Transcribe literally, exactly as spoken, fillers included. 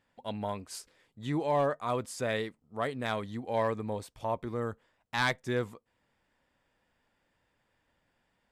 amongst, you are, I would say, right now, you are the most popular, active